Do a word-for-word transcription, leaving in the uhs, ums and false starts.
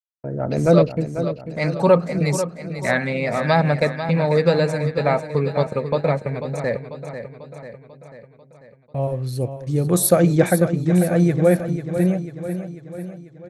يعني اللي انا بالظبط. يعني الكرة بتتنسي، يعني مهما كانت في موهبة لازم تلعب كل فترة وفترة عشان ما تنساش. اه بالظبط. هي بص، اي حاجه في الدنيا، اي هوايه في الدنيا